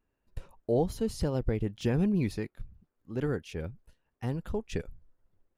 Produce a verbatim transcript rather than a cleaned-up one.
Also celebrated German music, literature and culture.